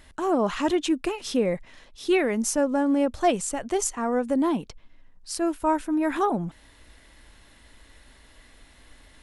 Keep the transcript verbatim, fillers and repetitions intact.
"Oh, how did you get here? Here in so lonely a place at this hour of the night? So far from your home?"